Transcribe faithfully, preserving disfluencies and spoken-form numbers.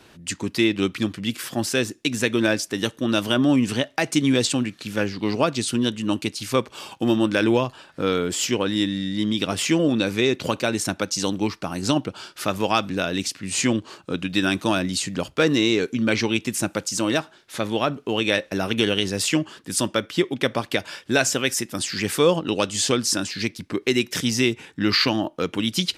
du côté de l'opinion publique française hexagonale. C'est-à-dire qu'on a vraiment une vraie atténuation du clivage gauche-droite. J'ai souvenir d'une enquête I F O P au moment de la loi euh, sur l'immigration. On avait trois quarts des sympathisants de gauche, par exemple, favorables à l'expulsion de délinquants à l'issue de leur peine, et une majorité de sympathisants L R favorables à la régularisation des sans-papiers au cas par cas. Là, c'est vrai que c'est un sujet fort. Le droit du sol, c'est un sujet qui peut électriser le champ euh, politique.